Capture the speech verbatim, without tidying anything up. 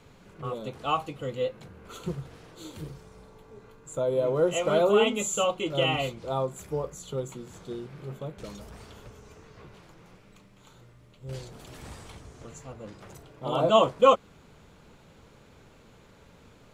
after yeah. after cricket. So yeah, we're Australians. And we're playing a soccer game. Our sports choices do reflect on that. Yeah. Let's have a... Oh, uh, no, no!